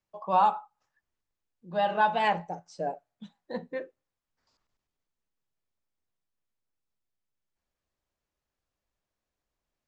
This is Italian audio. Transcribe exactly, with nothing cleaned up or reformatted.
qua, guerra aperta c'è.